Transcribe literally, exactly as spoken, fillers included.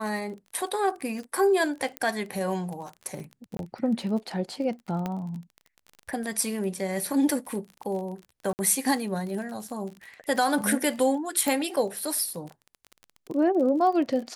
한 초등학교 육 학년 때까지 배운 것 같아. 어, 그럼 제법 잘 치겠다. 근데 지금 이제 손도 굳고 너무 시간이 많이 흘러서. 근데 나는 어? 그게 너무 재미가 없었어. 왜 음악을 듣,